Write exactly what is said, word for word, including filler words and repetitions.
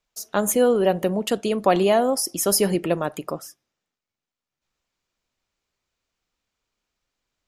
han sido durante mucho tiempo aliados y socios diplomáticos.